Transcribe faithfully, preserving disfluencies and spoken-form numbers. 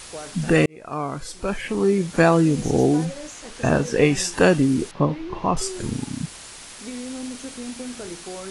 They are especially valuable as a study of costume.